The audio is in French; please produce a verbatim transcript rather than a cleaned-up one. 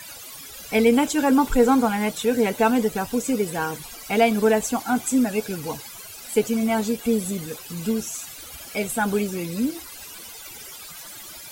Elle est naturellement présente dans la nature et elle permet de faire pousser les arbres. Elle a une relation intime avec le bois. C'est une énergie paisible, douce. Elle symbolise le yin.